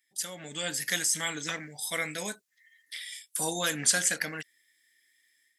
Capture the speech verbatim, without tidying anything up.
سواء موضوع الذكاء الاصطناعي اللي ظهر مؤخرًا دوّة، فهو المسلسل كمان